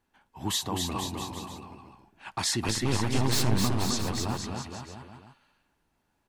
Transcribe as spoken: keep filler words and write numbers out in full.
hustou mlsnou. Asi ve dvě hodil jsem mlha svedla